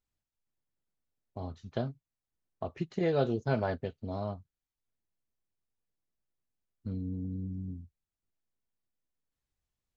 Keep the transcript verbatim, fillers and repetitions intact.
아, 진짜? 아, 피티 해가지고 살 많이 뺐구나. 음,